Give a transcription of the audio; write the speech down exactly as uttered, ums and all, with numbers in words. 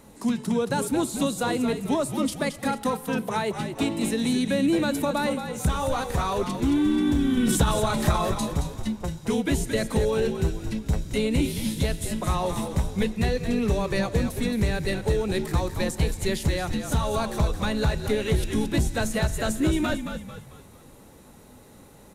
Kultur, das muss so sein, mit Wurst und Speck, Kartoffelbrei, geht diese Liebe niemals vorbei. Sauerkraut, mmh, Sauerkraut, du bist der Kohl, den ich jetzt brauch. Mit Nelken, Lorbeer und viel mehr, denn ohne Kraut wär's echt sehr schwer. Sauerkraut, mein Leibgericht, du bist das Herz, das niemals...